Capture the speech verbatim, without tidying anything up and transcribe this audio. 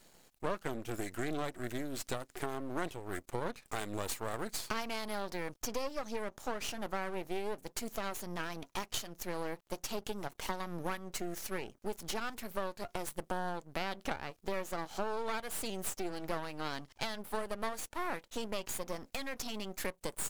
Welcome to the Greenlight Reviews dot com Rental Report. I'm Les Roberts. I'm Ann Elder. Today you'll hear a portion of our review of the two thousand nine action thriller, The Taking of Pelham one two three. With John Travolta as the bald bad guy, there's a whole lot of scene stealing going on, and for the most part, he makes it an entertaining trip that's